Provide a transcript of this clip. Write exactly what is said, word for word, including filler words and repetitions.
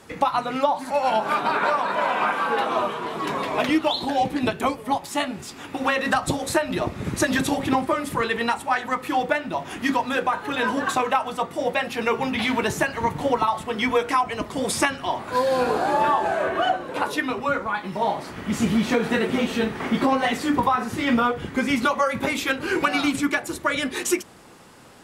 Battle and lost. Oh. And you got caught up in the don't flop sense. But where did that talk send you? Send you talking on phones for a living, that's why you're a pure bender. You got murdered by Quill and Hook, so that was a poor venture. No wonder you were the centre of call-outs when you work out in a call centre. Oh. No. Catch him at work writing bars. You see, he shows dedication. He can't let his supervisor see him though, because he's not very patient. When he leaves, you get to spray him six